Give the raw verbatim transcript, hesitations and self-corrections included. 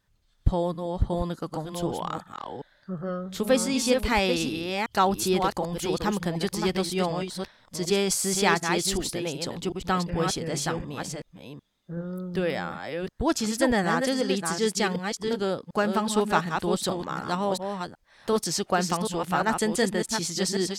po po 那个工作啊，好，除非是一些太高阶的工作，他们可能就直接都是用直接私下接触的那种，就当然不会写在上面。对啊，不过其实真的啦，就是离职就是这样，那个官方说法很多种嘛，然后都只是官方说法，那真正的其实就是